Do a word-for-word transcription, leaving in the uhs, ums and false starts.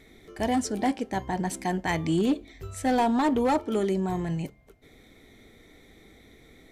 Cooker yang sudah kita panaskan tadi selama dua puluh lima menit.